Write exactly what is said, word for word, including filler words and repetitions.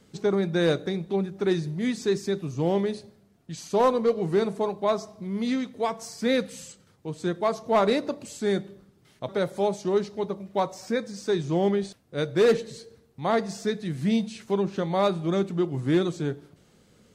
vocês terem uma ideia, tem em torno de três mil e seiscentos homens, e só no meu governo foram quase mil e quatrocentos, ou seja, quase quarenta por cento. A Perforce hoje conta com quatrocentos e seis homens, é, destes, mais de cento e vinte foram chamados durante o meu governo, ou seja,